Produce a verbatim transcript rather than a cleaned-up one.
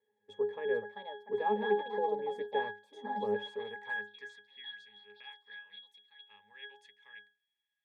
So we're kind of, kind of without having to pull the music back too much so that it kind of disappears into the background, um, we're able to kind of